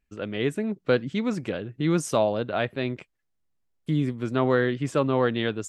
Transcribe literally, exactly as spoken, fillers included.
amazing, but he was good. He was solid. I think he was nowhere. He's still nowhere near the